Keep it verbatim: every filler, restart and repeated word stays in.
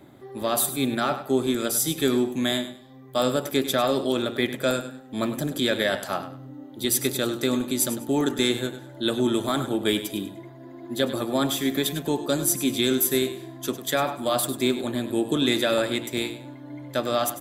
वासुकी नाग को ही रस्सी के रूप में पर्वत के चारों ओर लपेटकर मंथन किया गया था, जिसके चलते उनकी संपूर्ण देह लहूलुहान हो गई थी। जब भगवान श्री कृष्ण को कंस की जेल से चुपचाप वासुदेव उन्हें गोकुल ले जा रहे थे, तब रास्ते